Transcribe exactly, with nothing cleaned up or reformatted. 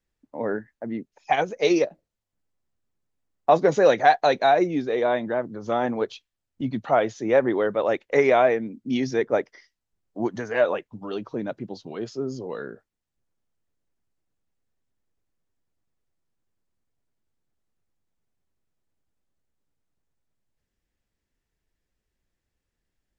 Or have you has A I? I was gonna say like ha, like I use A I in graphic design, which you could probably see everywhere, but like A I in music, like what, does that like really clean up people's voices or